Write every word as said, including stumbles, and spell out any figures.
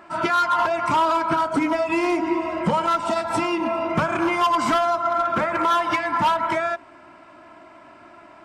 Մեր քաղաքացիների որոշեցին բռնի ուժով բերման ենթարկել